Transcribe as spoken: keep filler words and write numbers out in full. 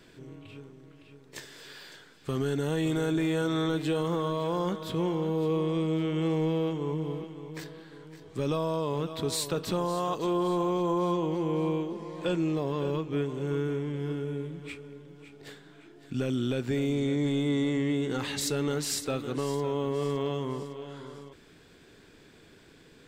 فمن أين لي النجاة ولا تستطاع إلا بك للذي أحسن استغنى